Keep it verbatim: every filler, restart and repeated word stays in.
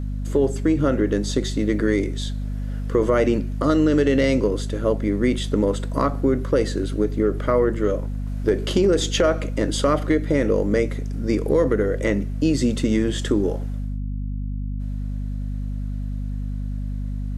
full three hundred sixty degrees, providing unlimited angles to help you reach the most awkward places with your power drill. The keyless chuck and soft grip handle make the Orbiter an easy to use tool.